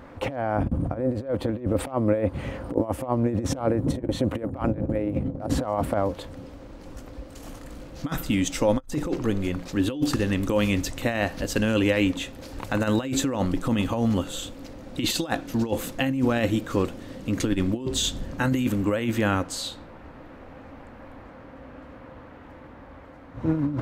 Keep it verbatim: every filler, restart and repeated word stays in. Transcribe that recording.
care. I didn't deserve to leave a family, but my family decided to simply abandon me. That's how I felt. Matthew's traumatic upbringing resulted in him going into care at an early age, and then later on becoming homeless. He slept rough anywhere he could, including woods and even graveyards. Mm.